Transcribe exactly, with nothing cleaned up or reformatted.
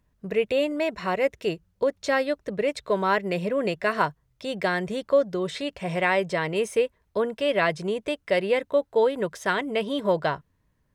Britain में भारत के उच्चायुक्त बृज कुमार नेहरू ने कहा, कि गांधी को दोषी ठहराए जाने से उनके राजनीतिक करियर को कोई नुकसान नहीं होगा.